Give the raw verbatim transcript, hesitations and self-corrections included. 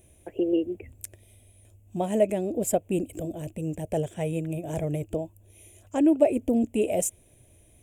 pakinig. Mahalagang usapin itong ating tatalakayin ngayong araw na ito. Ano ba itong T S